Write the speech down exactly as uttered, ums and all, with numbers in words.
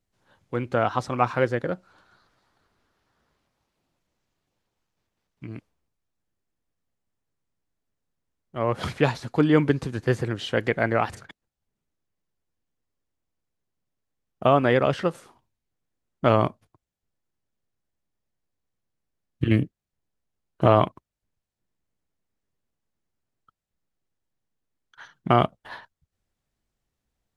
وانت حصل معاك حاجه زي كده؟ مم. اه في حاجة كل يوم بنت بتتقتل، مش فاكر انهي واحده. اه نيرة اشرف. اه. مم. اه. اه